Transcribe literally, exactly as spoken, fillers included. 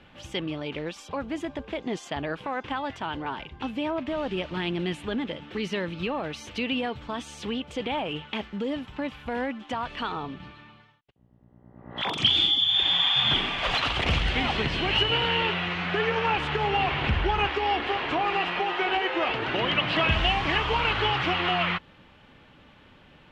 simulators, or visit the fitness center for a Peloton ride. Availability at Langham is limited. Reserve your Studio Plus suite today at live preferred dot com. Beasley switching in! The U S go up! What a goal from Carlos Bocanegra! Lloyd will try a long hit. What a goal from Lloyd!